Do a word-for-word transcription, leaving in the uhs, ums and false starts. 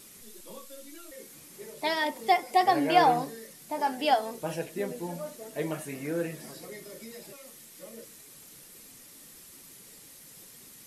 Está, está, está cambiado. Está cambiado. Pasa el tiempo, hay más seguidores.